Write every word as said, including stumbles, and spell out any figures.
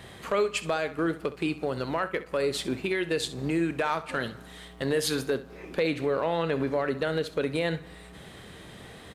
approached by a group of people in the marketplace who hear this new doctrine. And this is the page we're on, and we've already done this, but again,